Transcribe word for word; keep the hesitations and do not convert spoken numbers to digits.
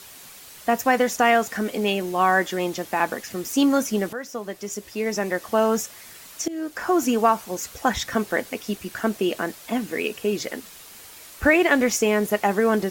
That's why their styles come in a large range of fabrics, from seamless universal that disappears under clothes to cozy waffles plush comfort that keep you comfy on every occasion. Parade understands that everyone